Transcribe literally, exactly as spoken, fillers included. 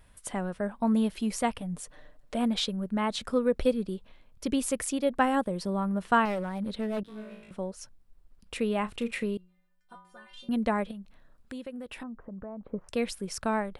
however, only a few seconds, vanishing with magical rapidity, to be succeeded by others along the fire line at irregular intervals. Tree after tree, up flashing and darting, leaving the trunks and branches scarcely scarred.